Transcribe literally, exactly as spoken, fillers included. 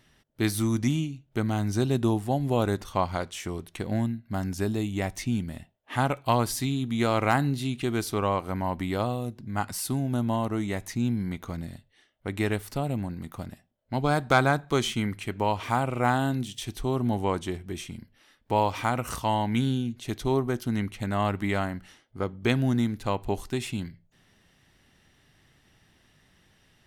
به زودی به منزل دوم وارد خواهد شد که اون منزل یتیمه. هر آسیب یا رنجی که به سراغ ما بیاد معصوم ما رو یتیم میکنه و گرفتارمون میکنه. ما باید بلد باشیم که با هر رنج چطور مواجه بشیم، با هر خامی چطور بتونیم کنار بیایم و بمونیم تا پخته شیم.